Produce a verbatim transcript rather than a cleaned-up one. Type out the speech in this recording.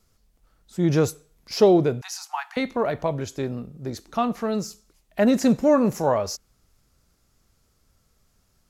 So you just show that this is my paper, I published in this conference, and it's important for us.